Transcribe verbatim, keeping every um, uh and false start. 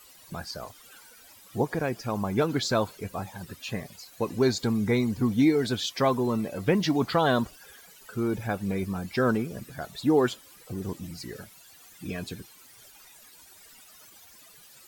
myself. What could I tell my younger self if I had the chance? What wisdom gained through years of struggle and eventual triumph could have made my journey, and perhaps yours, a little easier? The answer to